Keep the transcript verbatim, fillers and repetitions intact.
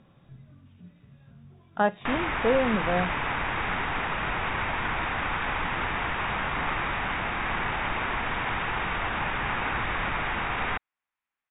Афин тэ эн вэ.